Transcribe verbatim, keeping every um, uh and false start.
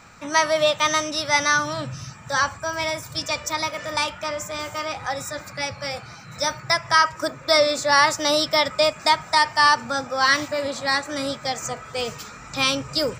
मैं विवेकानंद जी बना हूँ। तो आपको मेरा स्पीच अच्छा लगे तो लाइक करें, शेयर करें और सब्सक्राइब करें। जब तक आप खुद पे विश्वास नहीं करते तब तक आप भगवान पे विश्वास नहीं कर सकते। Thank you.